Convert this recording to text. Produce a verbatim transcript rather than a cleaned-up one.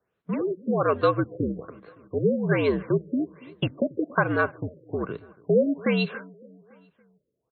Różnorodowy kumort, połowę języku i kupu karnatów skóry. Połączę ich